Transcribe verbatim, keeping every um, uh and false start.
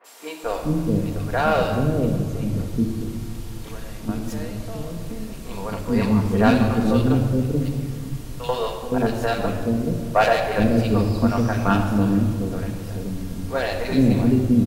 Quito, Quito Bravo. Y bueno, en base a eso, dijimos, bueno, podíamos hacer algo nosotros, todos para hacerlo, para que los chicos conozcan más sobre, sobre el. Bueno, ¿qué hicimos?